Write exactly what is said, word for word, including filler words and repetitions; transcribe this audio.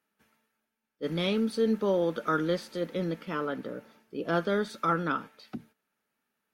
The names in bold are listed in the calendar; the others are not.